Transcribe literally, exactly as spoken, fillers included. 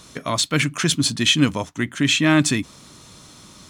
our special Christmas edition of Off Grid Christianity.